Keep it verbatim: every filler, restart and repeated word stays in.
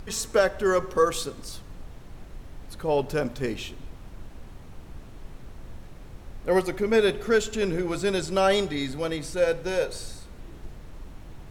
respecter of persons. It's called temptation. There was a committed Christian who was in his nineties when he said this: